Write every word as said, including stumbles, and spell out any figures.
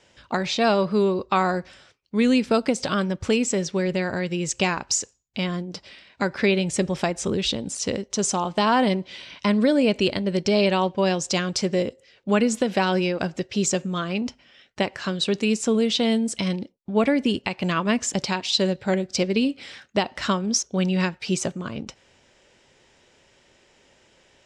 our show who are really focused on the places where there are these gaps and are creating simplified solutions to to solve that. And and really at the end of the day, it all boils down to the what is the value of the peace of mind that comes with these solutions, and what are the economics attached to the productivity that comes when you have peace of mind.